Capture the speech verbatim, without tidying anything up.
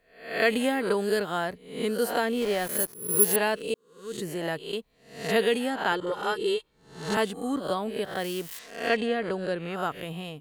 झगड़िया डोंगरगार हिंदुस्तानी रियासत गुजरात के भरूच जिला के झगड़िया तालुका के भाजपुर गांव के करीब कड़िया डोंगर में वाक़ हैं।